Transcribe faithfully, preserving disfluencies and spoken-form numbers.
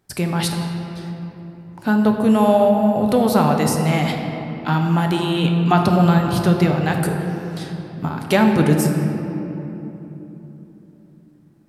つけました。監督のお父さんはですね、あんまりまともな人ではなく、まあ、ギャンブル